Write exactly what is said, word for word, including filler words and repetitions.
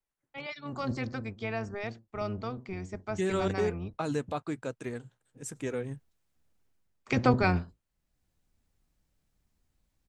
¿Hay algún concierto que quieras ver pronto, que sepas que Quiero van a ir venir? al de Paco y Catriel. Eso quiero ir. ¿Qué toca?